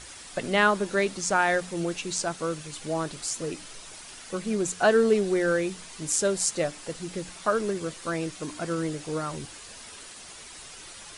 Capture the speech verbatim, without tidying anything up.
But now the great desire from which he suffered was want of sleep, for he was utterly weary and so stiff that he could hardly refrain from uttering a groan.